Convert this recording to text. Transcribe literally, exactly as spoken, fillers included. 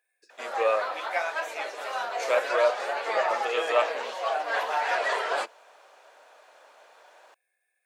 über Trap Rap oder andere Sachen.